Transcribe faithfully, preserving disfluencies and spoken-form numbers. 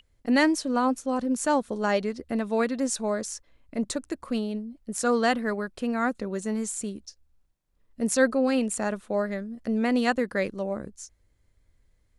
And then Sir Launcelot himself alighted and avoided his horse, and took the queen, and so led her where King Arthur was in his seat. And Sir Gawain sat afore him, and many other great lords.